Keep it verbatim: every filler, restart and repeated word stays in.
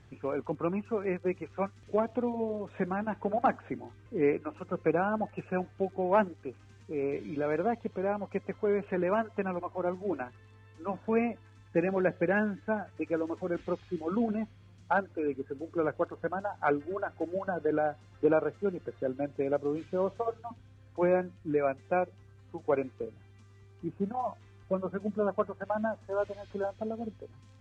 El compromiso es de que son cuatro semanas como máximo. Eh, nosotros esperábamos que sea un poco antes, eh, y la verdad es que esperábamos que este jueves se levanten a lo mejor algunas. No fue, tenemos la esperanza de que a lo mejor el próximo lunes, antes de que se cumplan las cuatro semanas, algunas comunas de la, de la región, especialmente de la provincia de Osorno, puedan levantar su cuarentena. Y si no, cuando se cumplan las cuatro semanas, se va a tener que levantar la cuarentena.